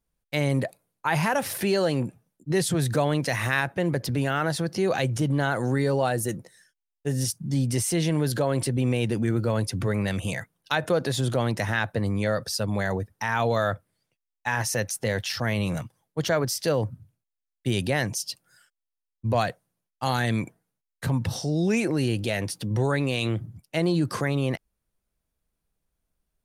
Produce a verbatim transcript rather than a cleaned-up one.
And I had a feeling this was going to happen, but to be honest with you, I did not realize that the, the decision was going to be made that we were going to bring them here. I thought this was going to happen in Europe somewhere with our assets there training them, which I would still be against. But I'm completely against bringing any Ukrainian